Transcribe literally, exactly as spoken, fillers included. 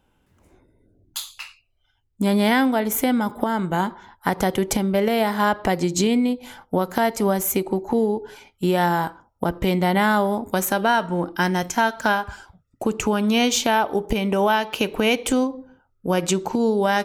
Nyanya yangu alisema kwamba atatutembelea hapa jijini wakati wa sikukuu ya wapendanao kwa sababu anataka kutuonyesha upendo wake kwetu, wajukuu wake.